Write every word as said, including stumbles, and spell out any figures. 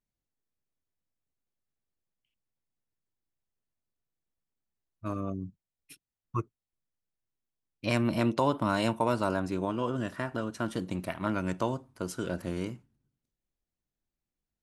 Ờ, em em tốt mà em có bao giờ làm gì có lỗi với người khác đâu, trong chuyện tình cảm em là người tốt, thực sự là thế.